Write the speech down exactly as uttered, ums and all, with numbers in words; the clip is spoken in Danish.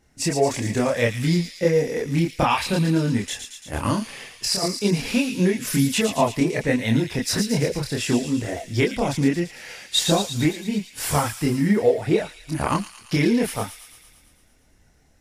til vores lyttere, at vi, øh, vi barsler med noget nyt. Ja. Som en helt ny feature, og det er blandt andet Katrine her på stationen, der hjælper os med det, så vil vi fra det nye år her, ja. gældende fra